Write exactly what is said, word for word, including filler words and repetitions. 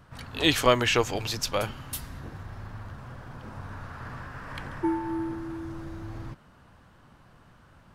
Ich freue mich schon auf OMSI zwei.